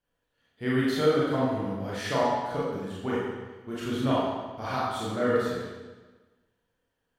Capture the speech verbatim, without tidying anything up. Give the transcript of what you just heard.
He returned the compliment by a sharp cut with his whip, which was not, perhaps, unmerited.